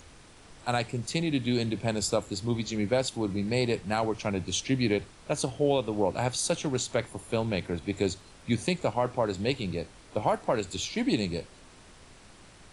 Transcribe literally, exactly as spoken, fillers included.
and I continue to do independent stuff. This movie, Jimmy Vesperwood, we made it. Now we're trying to distribute it. That's a whole other world. I have such a respect for filmmakers because you think the hard part is making it. The hard part is distributing it.